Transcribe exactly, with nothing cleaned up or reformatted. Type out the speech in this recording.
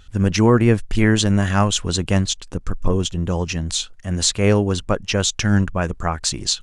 The majority of peers in the House was against the proposed indulgence, and the scale was but just turned by the proxies.